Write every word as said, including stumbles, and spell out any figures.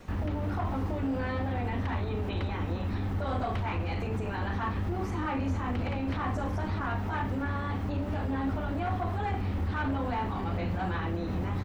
ขอบคุณมากเลยนะคะยินดีอย่างยิ่งตัวตกแต่งเนี่ยจริงๆแล้วนะคะลูกชายดิฉันเองค่ะจบสถาปัตย์มาอินกับงานโคโลเนียลเขาก็เลยทำโรงแรมออกมาเป็นประมาณนี้นะคะ